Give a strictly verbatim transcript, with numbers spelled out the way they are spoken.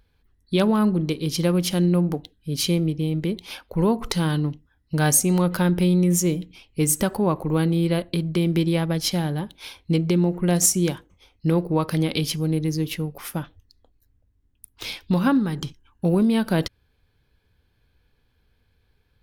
yawangudde ekirabo kya Nobel eky'emirembe ku Lwokutaano ng'asiimwa kampeyini ze ezitakoowa kulwanirira eddembe ly'abakyala ne demokulasiya n'okuwakanya ekibonerezo ky'okufa. Muhammad ow'emyaka